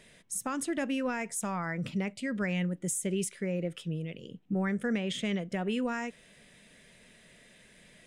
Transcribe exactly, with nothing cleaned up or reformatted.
Sponsor W I X R and connect your brand with the city's creative community. More information at W I.